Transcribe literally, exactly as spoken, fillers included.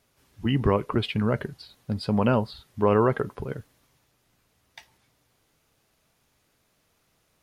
We brought Christian records, and someone else brought a record player.